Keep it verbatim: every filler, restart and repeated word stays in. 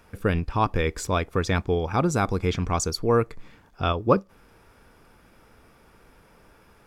different topics, like, for example, how does the application process work? Uh, what